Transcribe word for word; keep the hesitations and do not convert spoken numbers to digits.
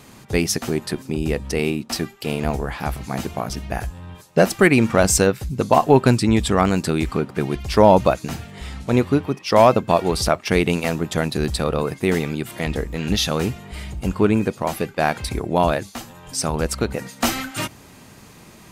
Basically, it took me a day to gain over half of my deposit back. That's pretty impressive. The bot will continue to run until you click the withdraw button. When you click withdraw, the bot will stop trading and return to the total Ethereum you've entered initially, including the profit back to your wallet. So let's click it.